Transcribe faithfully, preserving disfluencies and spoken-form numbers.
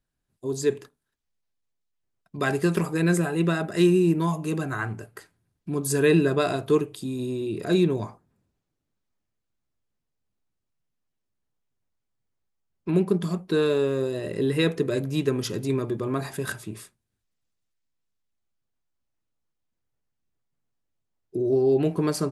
او الزبده. بعد كده تروح جاي نازل عليه بقى باي نوع جبن عندك، موتزاريلا بقى، تركي، اي نوع. ممكن تحط آه، اللي هي بتبقى جديده مش قديمه، بيبقى الملح فيها خفيف. وممكن مثلا